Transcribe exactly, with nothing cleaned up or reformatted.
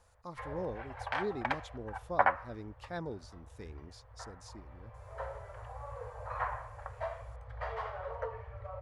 After all, it's really much more fun having camels and things, said Celia.